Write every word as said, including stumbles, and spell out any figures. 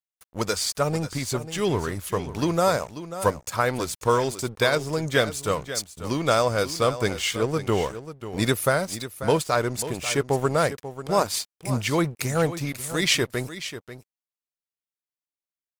with a stunning piece of jewelry from Blue Nile. From timeless pearls to dazzling gemstones, Blue Nile has something she'll adore. Need it fast? Most items can ship overnight. Plus, enjoy guaranteed free shipping